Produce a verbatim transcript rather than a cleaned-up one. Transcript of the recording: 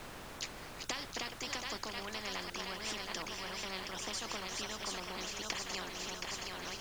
Tal práctica fue común en el Antiguo Egipto, en el proceso conocido como momificación.